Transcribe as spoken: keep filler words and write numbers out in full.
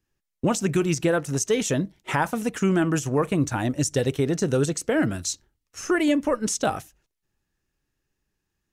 Once the goodies get up to the station, half of the crew members' working time is dedicated to those experiments. Pretty important stuff.